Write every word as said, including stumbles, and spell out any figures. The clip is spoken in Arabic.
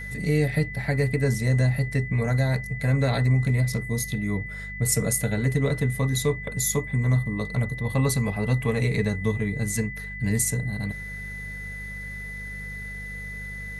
في ايه حتة حاجة كده زيادة، حتة مراجعة، الكلام ده عادي ممكن يحصل في وسط اليوم. بس ابقى استغليت الوقت الفاضي صبح الصبح ان انا اخلص. انا كنت بخلص المحاضرات والاقي ايه ده الظهر بيأذن، انا لسه انا